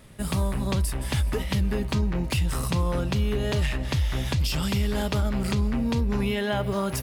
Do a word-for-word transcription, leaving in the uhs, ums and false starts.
بهم بگو که خالیه جای لبم روی لبات